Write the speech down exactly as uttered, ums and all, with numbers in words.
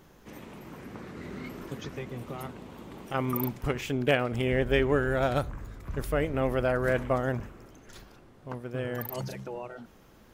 What you thinking, Clark? I'm pushing down here. They were, uh, they're fighting over that red barn. Over there. I'll take the water.